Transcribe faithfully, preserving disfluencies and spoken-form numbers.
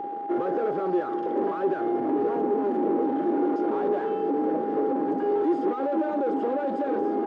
Başla Efendi'ye. Haydi. Haydi. İsmail Efendi, sonra içeriz.